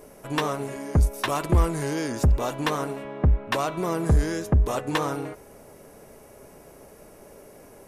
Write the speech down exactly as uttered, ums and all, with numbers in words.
Badman, Badman ist Badman, Badman ist Badman.